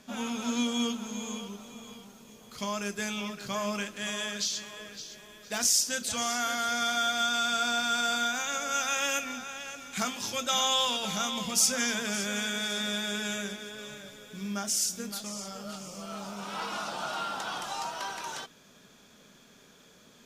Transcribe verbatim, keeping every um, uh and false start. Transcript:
کار دل کار عشق دست تو هم خدا هم حسین مست تو